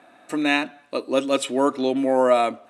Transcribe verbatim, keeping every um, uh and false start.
from that. Let, let, let's work a little more uh,